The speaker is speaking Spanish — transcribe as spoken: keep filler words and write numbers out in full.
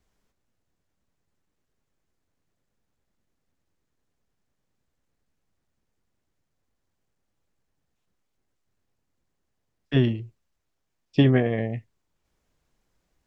Sí, sí, me,